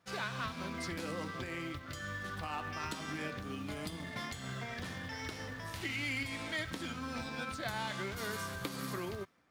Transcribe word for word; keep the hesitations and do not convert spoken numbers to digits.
time until they pop my red balloon. Feed me to the tigers, throw